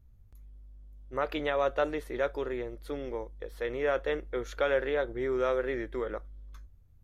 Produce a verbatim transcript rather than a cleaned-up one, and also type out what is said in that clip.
Makina bat aldiz irakurri entzungo zenidaten Euskal Herriak bi udaberri dituela.